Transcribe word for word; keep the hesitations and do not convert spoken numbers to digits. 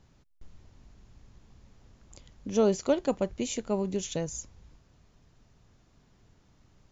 джой сколько подписчиков у дюшес